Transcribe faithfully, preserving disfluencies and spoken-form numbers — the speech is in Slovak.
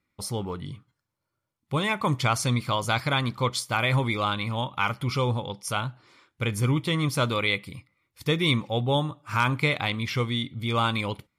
oslobodí. Po nejakom čase Michal zachráni koč starého Villányho, Artušovho otca, pred zrútením sa do rieky. Vtedy im obom, Hanke aj Mišovi, Villany odpustí.